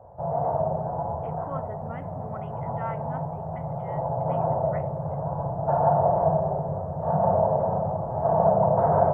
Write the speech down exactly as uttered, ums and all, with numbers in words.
It causes most warning and diagnostic messages to be suppressed.